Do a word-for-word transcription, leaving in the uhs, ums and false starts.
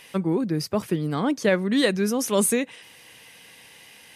Go de sport féminin qui a voulu il y a deux ans se lancer